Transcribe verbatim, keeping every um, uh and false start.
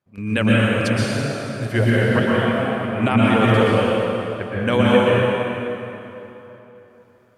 Never noticed. If you have right now, not be able to, if no one